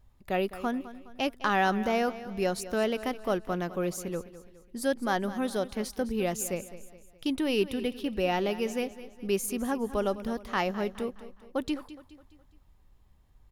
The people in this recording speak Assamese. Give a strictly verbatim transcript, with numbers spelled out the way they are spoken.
গাড়ীখন এক আৰামদায়ক, ব্যস্ত এলেকাত কল্পনা কৰিছিলো য'ত মানুহৰ যথেষ্ট ভিৰ আছে, কিন্তু এইটো দেখি বেয়া লাগে যে বেছিভাগ উপলব্ধ ঠাই হয়তো অতি